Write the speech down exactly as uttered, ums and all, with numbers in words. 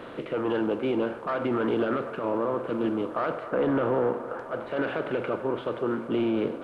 من المدينة قادما إلى مكة ومررت بالميقات فإنه قد سنحت لك فرصة